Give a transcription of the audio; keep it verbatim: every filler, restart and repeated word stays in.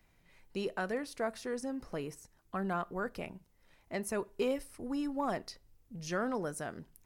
The other structures in place are not working. And so if we want journalism